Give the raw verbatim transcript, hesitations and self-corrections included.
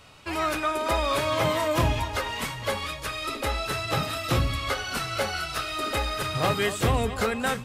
હવે શોખ ન